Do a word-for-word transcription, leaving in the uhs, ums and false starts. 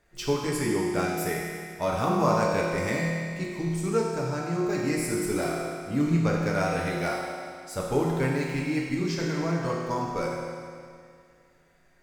छोटे से योगदान से, और हम वादा करते हैं कि खूबसूरत कहानियों का ये सिलसिला यूं ही बरकरार रहेगा। सपोर्ट करने के लिए पीयूष अग्रवाल डॉट कॉम पर